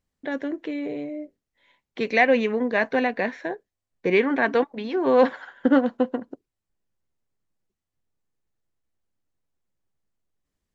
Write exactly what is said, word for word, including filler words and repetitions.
ratón que, que claro, llevó un gato a la casa, pero era un ratón vivo.